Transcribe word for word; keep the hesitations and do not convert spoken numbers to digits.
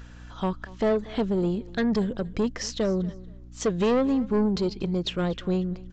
Hawk fell heavily under a big stone, severely wounded in its right wing.